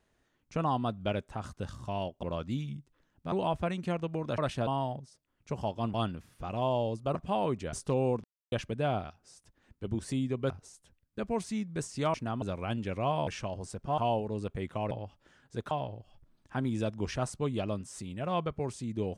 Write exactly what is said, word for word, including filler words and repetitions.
چون آمد بر تخت خاق را دید، بر او آفرین کرد و بردش نماز. چو خاقان آن فراز بر پای جسترد، گشت به دست ببوسید و بست. بپرسید بسیار نماز رنج را، شاه و سپاه روز پیکار ز کاه. همی زد گشسب و یلان سینه را، بپرسید و